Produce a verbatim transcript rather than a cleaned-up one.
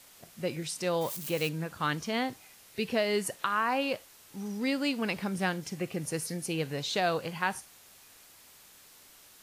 that you're still getting the content, because I really, when it comes down to the consistency of the show, it has